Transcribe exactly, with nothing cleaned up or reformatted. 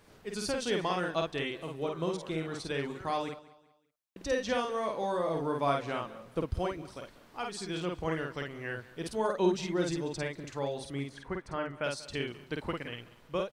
It's essentially a modern update of what most gamers today would probably a dead genre or a revived genre, the point and click. Obviously, there's no pointing or clicking here. It's more O G Resident Evil Tank Controls meets Quick Time Fest two, the quickening. But